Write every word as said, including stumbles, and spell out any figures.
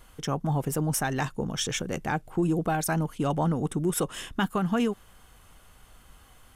حجاب محافظ مسلح گماشته شده در کوی و برزن و خیابان و اتوبوس و مکان‌های